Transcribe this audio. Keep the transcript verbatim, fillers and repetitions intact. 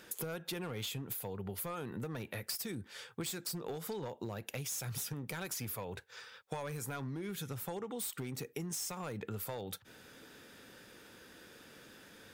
third generation foldable phone, the Mate X two, which looks an awful lot like a Samsung Galaxy Fold. Huawei has now moved the foldable screen to inside the Fold.